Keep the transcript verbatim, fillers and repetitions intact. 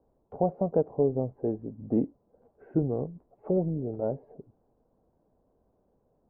trois cent quatre-vingt-seize D chemin Fontviesemas,